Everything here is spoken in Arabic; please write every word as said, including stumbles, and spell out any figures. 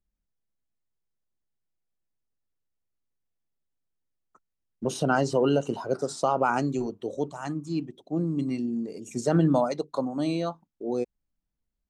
بص، انا عايز اقول لك الحاجات الصعبة عندي والضغوط عندي بتكون من ال- التزام المواعيد القانونية